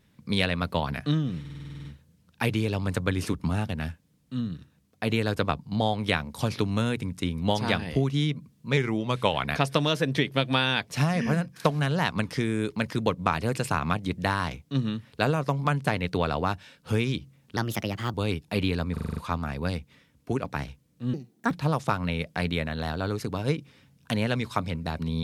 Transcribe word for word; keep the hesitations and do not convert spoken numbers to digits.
มีอะไรมาก่อนอ่ะไอเดียเรามันจะบริสุทธิ์มากอะนะไอเดียเราจะแบบมองอย่างคอน sumer จริงๆมองอย่างผู้ที่ไม่รู้มาก่อนนะ customer centric มากๆใช่เพราะฉะนั้นตรงนั้นแหละมันคือมันคือบทบาทที่เราจะสามารถยึดได้แล้วเราต้องมั่นใจในตัวเราว่าเฮ้ยเรามีศักยภาพเว้ยไอเดียเรามีความหมายเว้ยพูดออกไปถ้าเราฟังในไอเดียนั้นแล้วแล้วรู้สึกว่าเฮ้ยอันนี้เรามีความเห็นแบบนี้